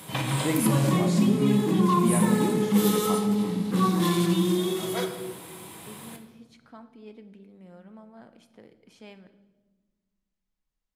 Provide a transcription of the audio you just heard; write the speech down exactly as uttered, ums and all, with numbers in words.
Hiç kamp yeri bilmiyorum ama işte şey mi?